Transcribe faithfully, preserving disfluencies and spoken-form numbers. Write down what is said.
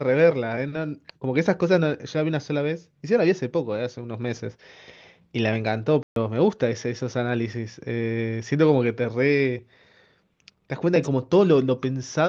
reverla, ¿eh? No- como que esas cosas no- yo la vi una sola vez. Y sí, la vi hace poco, ¿eh? Hace unos meses. Y la me encantó, pero me gusta ese, esos análisis. Eh, siento como que te re. Te das cuenta de como todo lo, lo pensado